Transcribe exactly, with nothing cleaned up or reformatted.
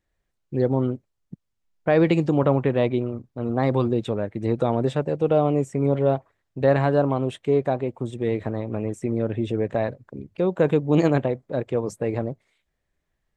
যেমন প্রাইভেটে কিন্তু মোটামুটি র্যাগিং মানে নাই বললেই চলে আর কি, যেহেতু আমাদের সাথে এতটা মানে সিনিয়ররা দেড় হাজার মানুষকে কাকে খুঁজবে এখানে, মানে সিনিয়র হিসেবে কা- কেউ কাকে গুনে না টাইপ আর কি অবস্থা এখানে।